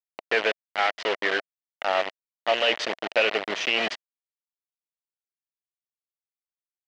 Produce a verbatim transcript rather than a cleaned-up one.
pivot axle here. Um, unlike some competitive machines,